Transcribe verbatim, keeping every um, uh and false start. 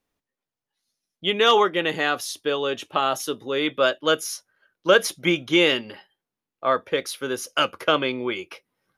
You know we're going to have spillage possibly, but let's let's begin our picks for this upcoming week.